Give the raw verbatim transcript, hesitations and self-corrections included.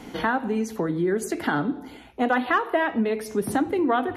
Have these for years to come, and I have that mixed with something rather